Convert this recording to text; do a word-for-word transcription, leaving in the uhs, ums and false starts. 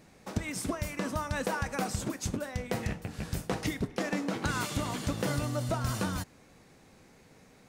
Be swayed as long as I got a switchblade. I keep getting the eye from the burn on the fire.